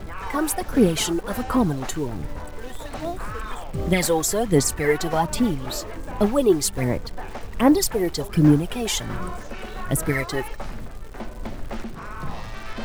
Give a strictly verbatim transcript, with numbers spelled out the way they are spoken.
comes the creation of a common tool. There's also the spirit of our teams, a winning spirit, and a spirit of communication, a spirit of